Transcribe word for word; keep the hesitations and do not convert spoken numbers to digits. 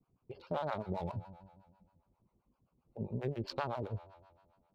มีค่าเหรอ? ผมไม่มีค่าเลย